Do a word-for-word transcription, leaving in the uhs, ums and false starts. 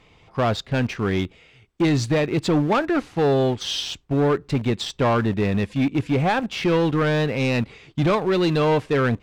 cross country is that it's a wonderful sport to get started in. If you if you have children and you don't really know if they're in